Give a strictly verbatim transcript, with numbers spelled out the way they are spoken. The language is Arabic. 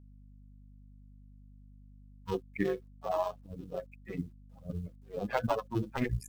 اوكي اقول لك ايه نحب على طول حاجه